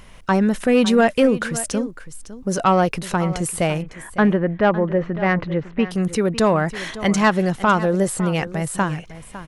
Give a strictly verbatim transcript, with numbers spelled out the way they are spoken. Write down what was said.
"I am afraid you are ill, Crystal," was all I could find to say, under the double disadvantage of speaking through a door and having a father listening at my side.